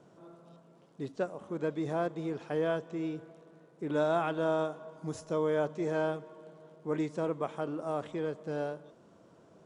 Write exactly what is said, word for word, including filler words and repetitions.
لتأخذ بهذه الحياة إلى أعلى مستوياتها ولتربح الآخرة